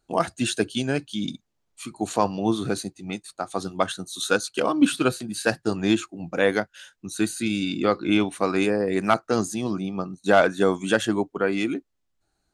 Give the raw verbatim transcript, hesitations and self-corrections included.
um artista aqui, né, que ficou famoso recentemente, está fazendo bastante sucesso, que é uma mistura assim de sertanejo com brega. Não sei se eu, eu falei, é Natanzinho Lima. Já, já, ouvi- já chegou por aí ele?